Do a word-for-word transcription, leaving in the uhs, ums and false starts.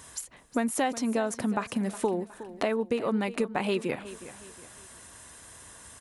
When certain girls come back in the fall, they will be on their good behaviour.